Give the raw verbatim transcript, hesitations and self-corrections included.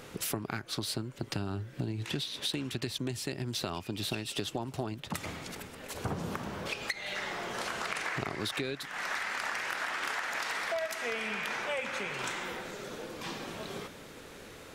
from Axelsen, but, uh, but he just seemed to dismiss it himself and just say it's just one point. That was good. thirteen eighteen.